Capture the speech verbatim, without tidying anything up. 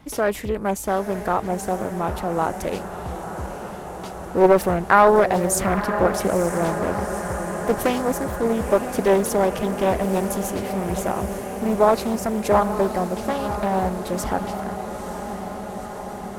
So I treated myself and got myself a matcha latte. We waited for an hour and it's time to board to Orlando. The plane wasn't fully booked today, so I can get an empty seat for myself. We watching some John Wick on the plane and just having fun.